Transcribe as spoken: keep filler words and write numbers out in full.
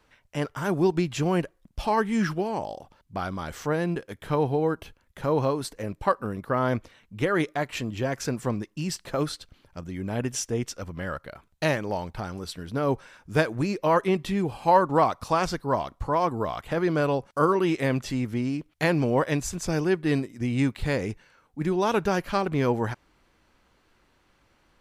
And I will be joined, par usual, by my friend, cohort, co-host, and partner in crime, Gary Action Jackson from the East Coast of the United States of America. And longtime listeners know that we are into hard rock, classic rock, prog rock, heavy metal, early M T V, and more. And since I lived in the U K, we do a lot of dichotomy over